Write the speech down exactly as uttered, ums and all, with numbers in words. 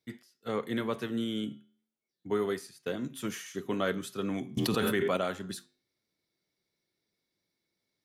uh, inovativní bojový systém, což jako na jednu stranu to tak vypadá, že bys